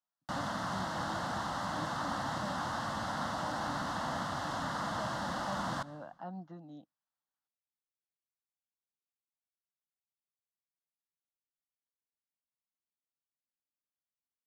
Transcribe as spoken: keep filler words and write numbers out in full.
Heu, à me donner.